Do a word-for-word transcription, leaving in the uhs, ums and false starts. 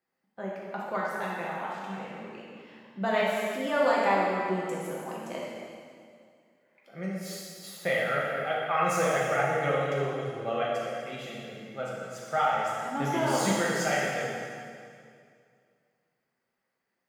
Like, of course, I'm gonna watch a Terminator movie. But I feel like I will be disappointed. I mean, it's fair. I, honestly, I'd rather go into it with low expectations and be pleasantly surprised than be super excited.